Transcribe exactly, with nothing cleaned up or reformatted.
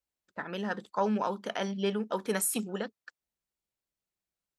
بتعملها بتقاومه أو تقلّله أو تنسّيه لك؟